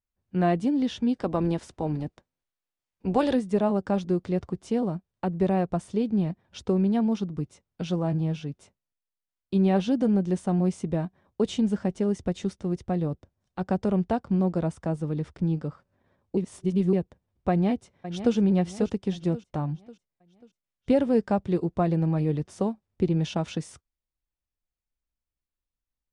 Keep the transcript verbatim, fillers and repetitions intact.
На один лишь миг обо мне вспомнят. Боль раздирала каждую клетку тела, отбирая последнее, что у меня может быть, желание жить. И неожиданно для самой себя очень захотелось почувствовать полет, о котором так много рассказывали в книгах, увидеть, понять, что же меня все-таки ждет там. Первые капли упали на мое лицо, перемешавшись с